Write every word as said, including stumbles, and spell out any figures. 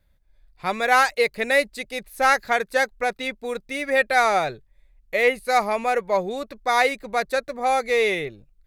हमरा एखनहि चिकित्सा खर्चक प्रतिपूर्ति भेटल, एहिसँ हमर बहुत पाइक बचत भऽ गेल।